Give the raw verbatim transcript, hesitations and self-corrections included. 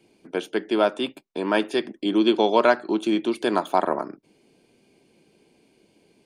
perspektibatik, emaitzek irudi gogorrak utzi dituzte Nafarroan.